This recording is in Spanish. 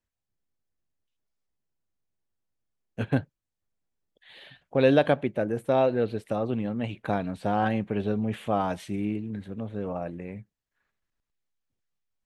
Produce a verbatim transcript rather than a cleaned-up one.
¿Cuál es la capital de, esta- de los Estados Unidos mexicanos? Ay, pero eso es muy fácil, eso no se vale.